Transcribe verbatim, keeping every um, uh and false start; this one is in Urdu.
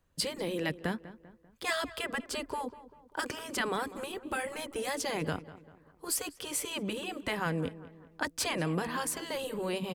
مجھے نہیں لگتا کہ آپ کے بچے کو اگلی جماعت میں پڑھنے دیا جائے گا۔ اسے کسی بھی امتحان میں اچھے نمبر حاصل نہیں ہوئے ہیں۔